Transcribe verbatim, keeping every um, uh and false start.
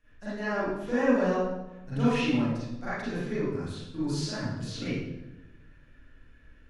And now farewell." And off she went back to the field mouse, who was sound asleep.